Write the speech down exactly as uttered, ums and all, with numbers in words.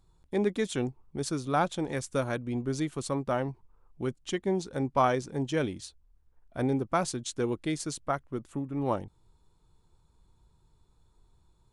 In the kitchen, Missus Latch and Esther had been busy for some time with chickens and pies and jellies, and in the passage there were cases packed with fruit and wine.